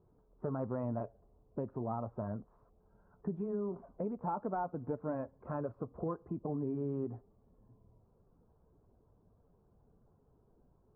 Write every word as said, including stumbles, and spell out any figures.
for my brain, that makes a lot of sense. Could you maybe talk about the different kind of support people need